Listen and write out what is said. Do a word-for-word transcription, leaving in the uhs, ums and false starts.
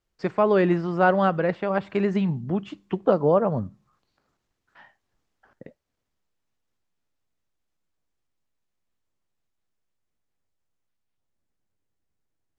Você falou, eles usaram a brecha, eu acho que eles embutem tudo agora, mano.